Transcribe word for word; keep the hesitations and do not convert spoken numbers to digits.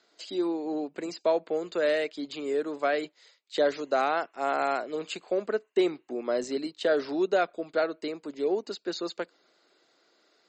que o, o principal ponto é que dinheiro vai te ajudar a... não te compra tempo, mas ele te ajuda a comprar o tempo de outras pessoas para